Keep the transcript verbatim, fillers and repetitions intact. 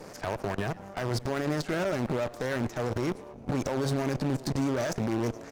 California. I was born in Israel and grew up there in Tel Aviv. We always wanted to move to the U S and be with